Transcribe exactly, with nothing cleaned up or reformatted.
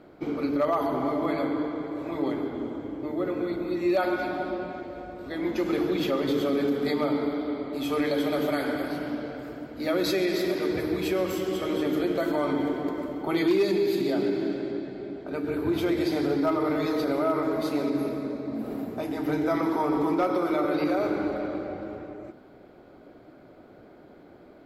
Un trabajo muy bueno, muy bueno, muy bueno, muy, muy didáctico, porque hay mucho prejuicio a veces sobre este tema y sobre las zonas francas. Y a veces a los prejuicios solo se enfrenta con, con evidencia. A los prejuicios hay que enfrentarlos con evidencia, la verdad no es reciente. Hay que enfrentarlos con, con datos de la realidad.